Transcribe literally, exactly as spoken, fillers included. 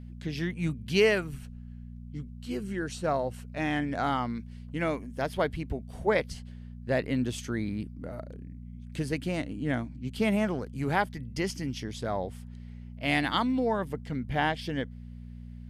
because you you give you give yourself, and um, you know that's why people quit that industry, because uh, they can't, you know, you can't handle it. You have to distance yourself, and I'm more of a compassionate